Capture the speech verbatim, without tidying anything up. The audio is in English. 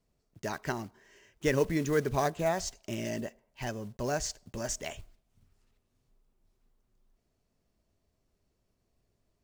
dot com. Again, hope you enjoyed the podcast and have a blessed, blessed day.